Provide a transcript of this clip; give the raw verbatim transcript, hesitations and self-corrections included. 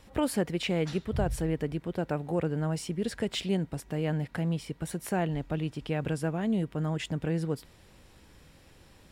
Вопросы отвечает депутат Совета депутатов города Новосибирска, член постоянных комиссий по социальной политике и образованию и по научному производству.